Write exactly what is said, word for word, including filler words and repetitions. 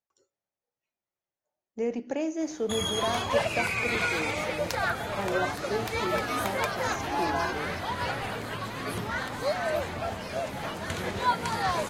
Le riprese sono durate sette riprese, alla frequenza ciascuna.